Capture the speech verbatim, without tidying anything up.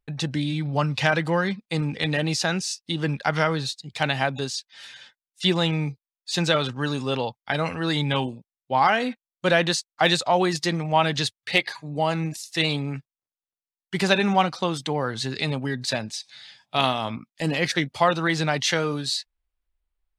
to be one category in, in any sense. Even I've always kind of had this feeling since I was really little. I don't really know why, but I just, I just always didn't want to just pick one thing because I didn't want to close doors in a weird sense. Um, and actually part of the reason I chose